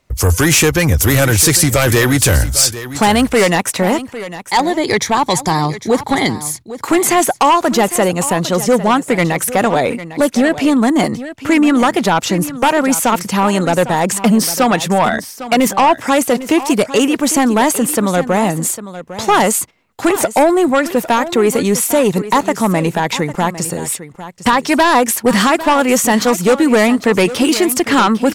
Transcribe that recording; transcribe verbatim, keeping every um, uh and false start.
For free shipping and three hundred sixty-five day returns. Planning for your next trip? Elevate your travel style with Quince. Quince has all the jet-setting essentials you'll want for your next getaway, like European linen, premium luggage options, buttery soft Italian leather bags, and so much more. And is all priced at fifty to eighty percent less than similar brands. Plus, Quince only works with factories that use safe and ethical manufacturing practices. Pack your bags with high-quality essentials you'll be wearing for vacations to come with